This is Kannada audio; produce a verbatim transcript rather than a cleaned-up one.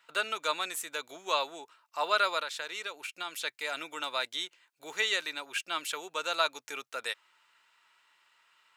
ಅದನ್ನು ಗಮನಿಸಿದ ಗುವ್ವಾವು ಅವರವರ ಶರೀರ ಉಷ್ಣಾಂಶಕ್ಕೆ ಅನುಗುಣವಾಗಿ ಗುಹೆಯಲ್ಲಿನ ಉಷ್ಣಾಂಶವೂ ಬದಲಾಗುತ್ತಿರುತ್ತದೆ.